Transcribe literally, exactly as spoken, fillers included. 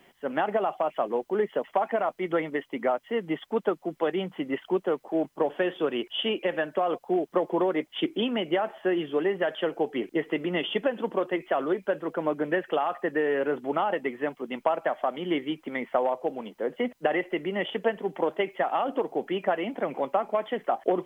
să meargă la fața locului, să facă rapid o investigație, discută cu părinții, discută cu profesorii și eventual cu procurorii și imediat să izoleze acel copil. Este bine și pentru protecția lui, pentru că mă gândesc la acte de răzbunare, de exemplu, din partea familiei victimei sau a comunității, dar este bine și pentru protecția altor copii care intră în contact cu acesta. Ori